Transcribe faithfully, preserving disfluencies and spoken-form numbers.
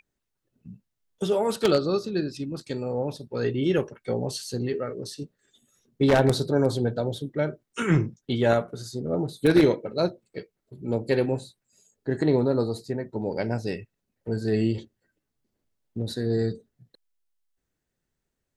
Pues vamos con las dos y les decimos que no vamos a poder ir o porque vamos a salir o algo así. Y ya nosotros nos inventamos un plan y ya pues así nos vamos. Yo digo, ¿verdad? Que no queremos, creo que ninguno de los dos tiene como ganas de, pues de ir. No sé,